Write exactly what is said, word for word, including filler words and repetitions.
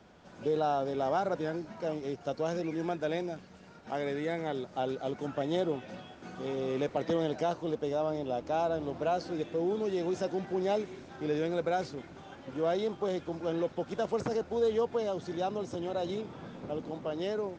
de la, de la barra, tenían tatuajes de la Unión Magdalena, agredían al, al, al compañero, eh, le partieron el casco, le pegaban en la cara, en los brazos, y después uno llegó y sacó un puñal y le dio en el brazo. Yo ahí, pues, en las poquitas fuerzas que pude yo, pues, auxiliando al señor allí, al compañero,